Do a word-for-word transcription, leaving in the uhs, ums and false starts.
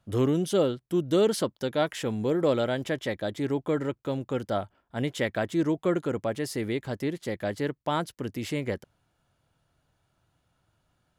धरून चल, तूं दर सप्तकाक शंबर डॉलरांच्या चॅकाची रोकड रक्कम करता, आनी चॅकाची रोकड करपाचे सेवेखातीर चॅकाचेर पांच प्रतिशें घेता.